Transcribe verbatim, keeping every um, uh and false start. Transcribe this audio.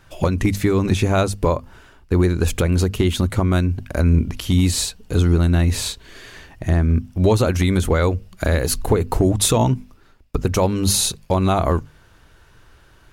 haunted feeling that she has, but the way that the strings occasionally come in and the keys is really nice. Um, Was That a Dream as well? Uh, it's quite a cold song, but the drums on that are